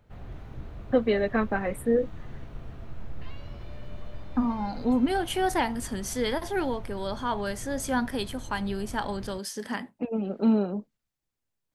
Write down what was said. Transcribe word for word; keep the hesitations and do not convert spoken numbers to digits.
特别的看法还是哦，我没有去过这两个城市，但是如果给我的话，我也是希望可以去环游一下欧洲试看。嗯嗯。